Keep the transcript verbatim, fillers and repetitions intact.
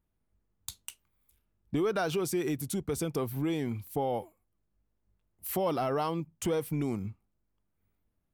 The weather show say eighty-two percent of rain for fall around twelve noon.